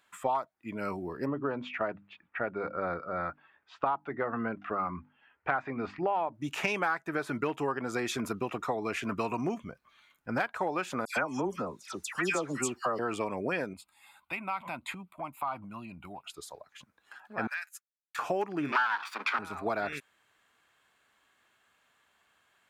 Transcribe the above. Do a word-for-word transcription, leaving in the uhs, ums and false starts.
fought, you know, who were immigrants, tried tried to uh, uh, stop the government from passing this law, became activists and built organizations and built a coalition and built a movement. And that coalition, that movement, so three dozen groups for Arizona wins, they knocked on two point five million doors this election. Wow. And that's totally last in terms of what actually